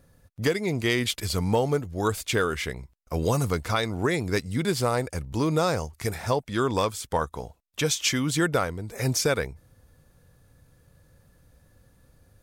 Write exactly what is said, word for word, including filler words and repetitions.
Getting engaged is a moment worth cherishing. A one-of-a-kind ring that you design at Blue Nile can help your love sparkle. Just choose your diamond and setting.